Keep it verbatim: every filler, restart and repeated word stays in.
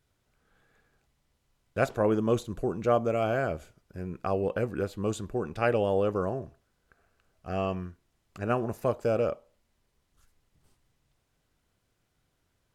That's probably the most important job that I have. And I will ever, that's the most important title I'll ever own. Um, and I don't want to fuck that up.